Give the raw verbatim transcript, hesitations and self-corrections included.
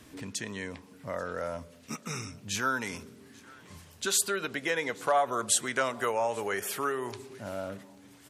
Continue our uh, journey. Just through the beginning of Proverbs, we don't go all the way through. Uh,